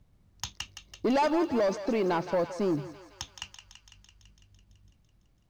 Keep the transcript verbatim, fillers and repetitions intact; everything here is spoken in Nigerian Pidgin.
eleven plus three na fourteen.